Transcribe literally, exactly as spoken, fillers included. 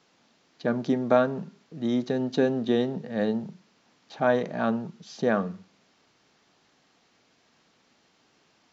Cheo Kim Ban Lee Zhen Zhen Jane and Chia Ann Siang